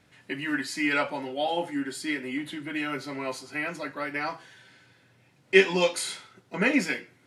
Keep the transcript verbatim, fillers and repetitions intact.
If you were to see it up on the wall, if you were to see it in a YouTube video in someone else's hands, like right now, it looks amazing.